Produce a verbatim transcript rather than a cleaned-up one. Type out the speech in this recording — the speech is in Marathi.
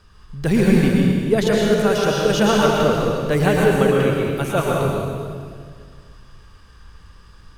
दहीहंडी या शब्दाचा शब्दशः अर्थ दह्याचे मडके असा होतो.